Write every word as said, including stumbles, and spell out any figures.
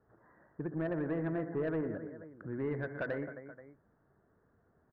இதுக்கு மேல விவேகமே தேவையில்லை. விவேக கடை